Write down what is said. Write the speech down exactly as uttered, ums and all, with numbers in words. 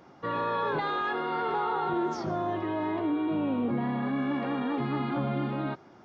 낭만처럼